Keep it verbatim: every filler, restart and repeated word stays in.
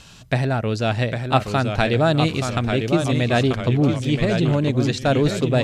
पहला रोज़ा है। अफगान तालिबान ने इस हमले की जिम्मेदारी कबूल की है, जिन्होंने गुज़िश्ता रोज़ सुबह